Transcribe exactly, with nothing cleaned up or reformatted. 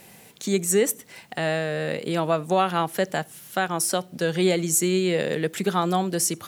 qui existent euh, et on va voir en fait à faire en sorte de réaliser euh, le plus grand nombre de ces